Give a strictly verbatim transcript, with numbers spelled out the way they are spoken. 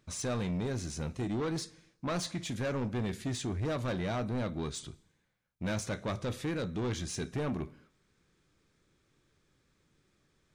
parcela em meses anteriores, mas que tiveram o benefício reavaliado em agosto. Nesta quarta-feira, dois de setembro,